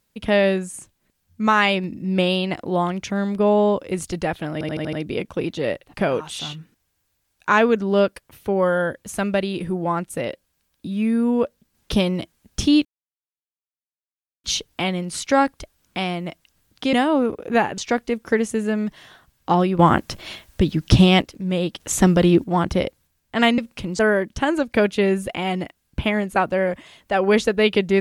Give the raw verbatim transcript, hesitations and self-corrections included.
because my main long-term goal is to definitely like, be a collegiate coach. Awesome. I would look for somebody who wants it. You can teach and instruct and you know that constructive criticism all you want, but you can't make somebody want it. And I know there are tons of coaches and parents out there that wish that they could do